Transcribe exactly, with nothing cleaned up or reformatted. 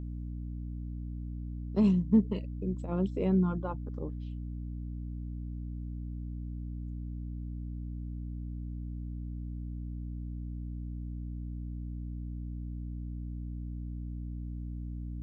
انت عملتي ايه النهارده على الفطار؟